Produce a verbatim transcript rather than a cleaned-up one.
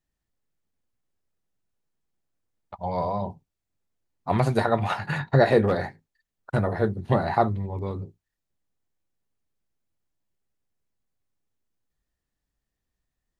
اه عامة دي حاجة حاجة حلوة يعني. أنا بحب حابب الموضوع ده.